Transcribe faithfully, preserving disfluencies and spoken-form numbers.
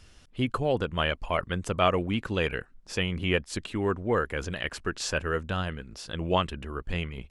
He called at my apartment about a week later, saying he had secured work as an expert setter of diamonds and wanted to repay me.